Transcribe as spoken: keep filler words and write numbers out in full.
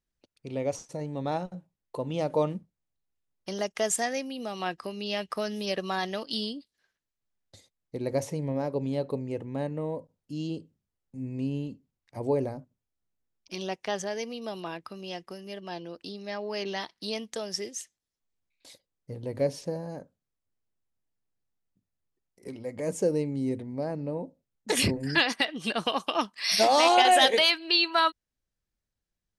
En la casa de mi mamá comía con, En la casa de mi mamá comía con mi hermano y en la casa de mi mamá comía con mi hermano y mi abuela. en la casa de mi mamá comía con mi hermano y mi abuela y entonces En la casa, en la casa de mi hermano comía... no, la ¡No! casa de mi mamá.